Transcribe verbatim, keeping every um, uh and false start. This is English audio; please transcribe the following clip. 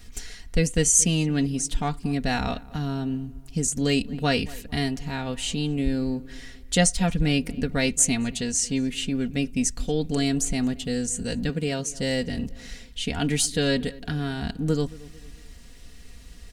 There's this scene when he's talking about um, his late wife and how she knew just how to make the right sandwiches. She, she would make these cold lamb sandwiches that nobody else did, and she understood uh, little